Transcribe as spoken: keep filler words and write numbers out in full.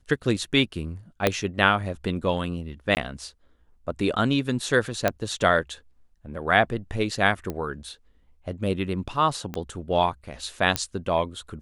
Strictly speaking, I should now have been going in advance, but the uneven surface at the start and the rapid pace afterwards had made it impossible to walk as fast as the dogs could